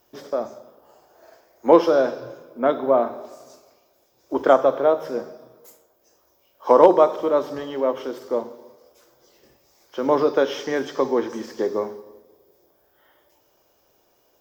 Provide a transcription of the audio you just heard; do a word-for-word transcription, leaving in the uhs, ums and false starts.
Może nagła utrata pracy, choroba, która zmieniła wszystko, czy może też śmierć kogoś bliskiego.